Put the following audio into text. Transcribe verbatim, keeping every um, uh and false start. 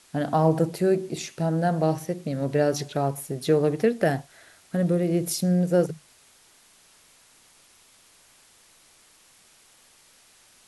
Hani aldatıyor şüphemden bahsetmeyeyim. O birazcık rahatsız edici olabilir de. Hani böyle iletişimimiz az.